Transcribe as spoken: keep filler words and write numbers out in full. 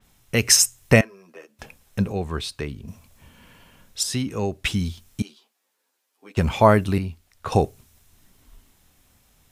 extended and overstaying. C O P E. We can hardly cope.